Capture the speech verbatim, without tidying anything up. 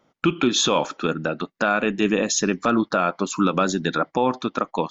Tutto il software da adottare deve essere valutato sulla base del rapporto tra costo